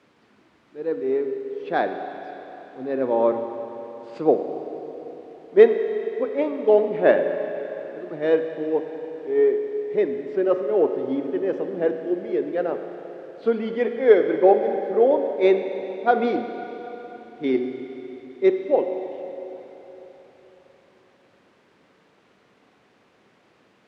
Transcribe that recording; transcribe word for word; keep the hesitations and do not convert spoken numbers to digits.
när det blev kärvt och när det var svårt. Men på en gång här, de här två eh, händelserna som är återgivit i nästan de här två meningarna, så ligger övergången från en familj till ett folk.